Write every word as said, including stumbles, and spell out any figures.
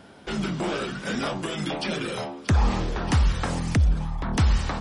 In the blood, and I bring the killer.